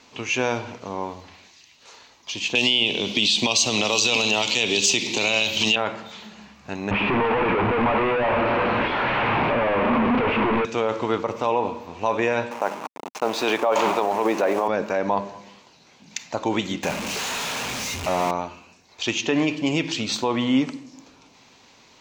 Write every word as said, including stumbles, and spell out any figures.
Protože uh, při čtení písma jsem narazil na nějaké věci, které mě nějak nešilovaly dohromady a uh, trošku mě to jako vyvrtalo v hlavě, tak jsem si říkal, že by to mohlo být zajímavé téma. Tak uvidíte. Uh, při čtení knihy Přísloví